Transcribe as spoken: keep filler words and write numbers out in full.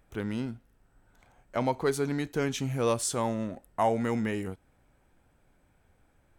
pra mim, é uma coisa limitante em relação ao meu meio.